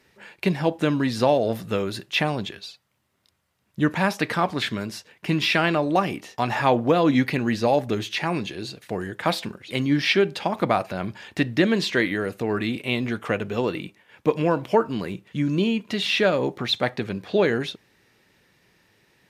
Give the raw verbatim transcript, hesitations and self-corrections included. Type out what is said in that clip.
can help them resolve those challenges. Your past accomplishments can shine a light on how well you can resolve those challenges for your customers, and you should talk about them to demonstrate your authority and your credibility. But more importantly, you need to show prospective employers